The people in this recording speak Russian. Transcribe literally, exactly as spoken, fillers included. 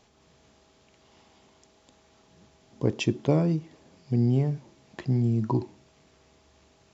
почитай мне книгу